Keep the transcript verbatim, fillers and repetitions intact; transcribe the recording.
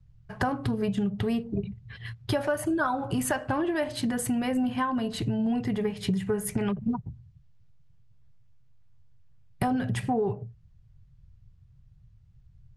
tanto vídeo no Twitter que eu falei assim, não, isso é tão divertido assim mesmo, e realmente muito divertido. Tipo assim, não, eu, não- tipo,